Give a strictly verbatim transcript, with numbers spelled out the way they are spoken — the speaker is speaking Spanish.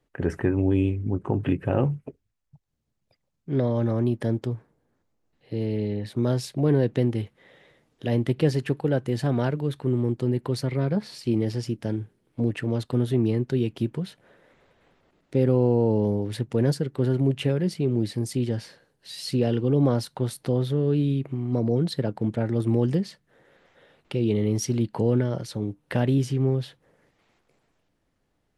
¿Crees que es muy, muy complicado? No, no, ni tanto. Eh, es más, bueno, depende. La gente que hace chocolates amargos con un montón de cosas raras, sí necesitan mucho más conocimiento y equipos, pero se pueden hacer cosas muy chéveres y muy sencillas. Si algo lo más costoso y mamón será comprar los moldes que vienen en silicona, son carísimos.